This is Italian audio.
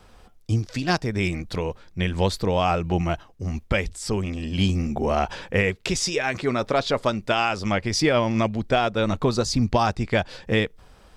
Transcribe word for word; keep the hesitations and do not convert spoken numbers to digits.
Infilate dentro nel vostro album un pezzo in lingua, eh, che sia anche una traccia fantasma, che sia una buttata, una cosa simpatica, eh,